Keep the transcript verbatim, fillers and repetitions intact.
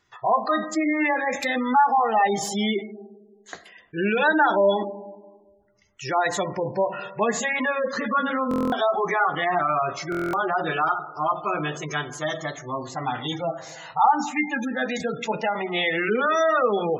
我个今日的跟马我来是，le marron. Genre avec son pompon. Bon, c'est une très bonne longue. Regarde, hein, euh, tu le vois là, de là. Hop, un mètre cinquante-sept, là, tu vois où ça m'arrive. Ensuite, vous avez donc pour terminer le